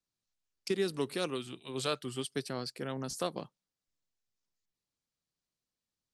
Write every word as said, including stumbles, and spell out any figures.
Querías bloquearlos, o sea, tú sospechabas que era una estafa.